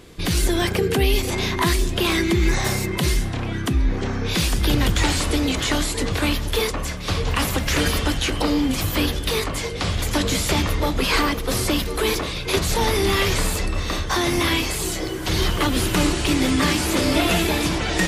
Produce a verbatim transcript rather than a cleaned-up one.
So I can breathe again. Gain our trust and you chose to break it. Ask for truth but you only fake it. Thought you said what we had was sacred. It's all lies, all lies. I was broken and isolated.